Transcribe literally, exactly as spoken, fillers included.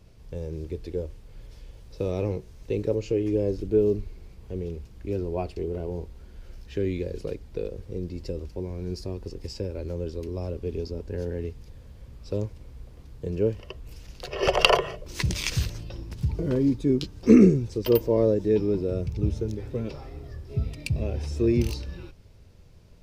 and good to go. So I don't think I'm gonna show you guys the build. I mean, you guys will watch me, but I won't show you guys like the in detail the full on install, because like I said, I know there's a lot of videos out there already. So enjoy. Alright YouTube, so so far all I did was uh, loosen the front uh, sleeves